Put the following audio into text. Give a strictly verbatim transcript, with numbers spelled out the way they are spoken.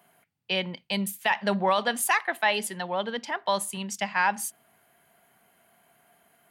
in in sa- the world of sacrifice, in the world of the temple, seems to have